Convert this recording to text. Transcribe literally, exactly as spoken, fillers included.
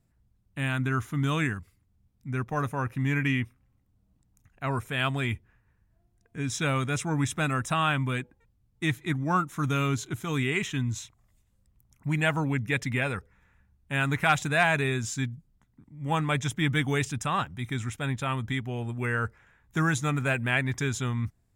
and they're familiar. They're part of our community, our family. So that's where we spend our time. But if it weren't for those affiliations, we never would get together. And the cost of that is, it, one, might just be a big waste of time because we're spending time with people where there is none of that magnetism